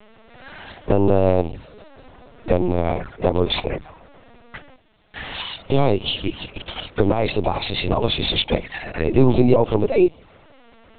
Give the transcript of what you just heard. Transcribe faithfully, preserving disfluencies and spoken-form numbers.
dan, uh, dan, uh, dan wordt het scherp. Ja, ik, ik, ik, bij mij is de basis in alles is respect. Uh, dit hoeft niet overal met één.